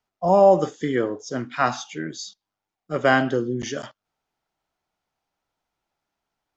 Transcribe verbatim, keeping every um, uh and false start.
all the fields and pastures of Andalusia.